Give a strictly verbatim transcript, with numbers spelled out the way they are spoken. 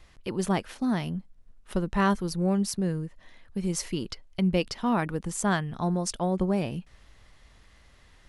It was like flying, for the path was worn smooth with his feet and baked hard with the sun almost all the way.